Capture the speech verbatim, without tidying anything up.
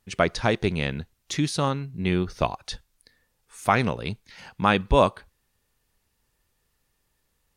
by typing in Tucson New Thought. Finally, my book,